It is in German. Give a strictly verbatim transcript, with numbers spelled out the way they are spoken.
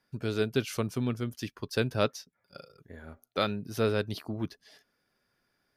ein Percentage von fünfundfünfzig Prozent hat, äh, ja. dann ist das halt nicht gut.